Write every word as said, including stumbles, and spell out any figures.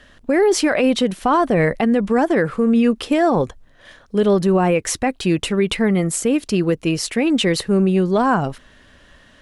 Where is your aged father and the brother whom you killed? Little do I expect you to return in safety with these strangers whom you love."